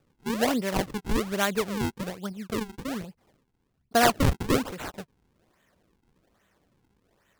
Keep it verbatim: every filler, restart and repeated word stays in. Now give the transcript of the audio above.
He wondered, I suppose, that I didn't listen to it when he gave it to me. But I thought it was interesting.